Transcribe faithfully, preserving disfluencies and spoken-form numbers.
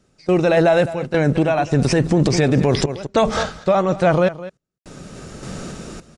sur de la isla de Fuerteventura, a la ciento seis punto siete y por supuesto todas nuestras redes